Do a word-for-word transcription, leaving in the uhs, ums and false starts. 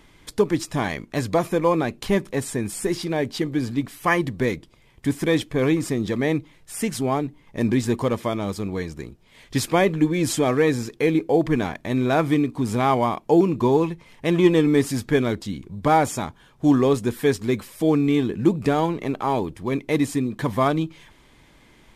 Stoppage time as Barcelona kept a sensational Champions League fight back to thrash Paris Saint-Germain six one and reach the quarterfinals on Wednesday. Despite Luis Suarez's early opener and Lavin Kurzawa's own goal and Lionel Messi's penalty, Barca, who lost the first leg four nil, looked down and out when Edinson Cavani